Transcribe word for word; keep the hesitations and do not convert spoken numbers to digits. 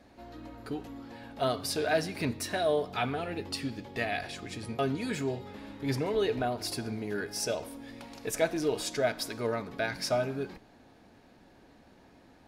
Cool. Um, so as you can tell, I mounted it to the dash, which is unusual because normally it mounts to the mirror itself. It's got these little straps that go around the back side of it.